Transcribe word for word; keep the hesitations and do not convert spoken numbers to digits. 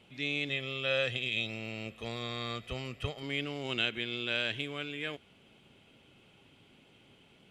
دين الله إن كنتم تؤمنون بالله واليوم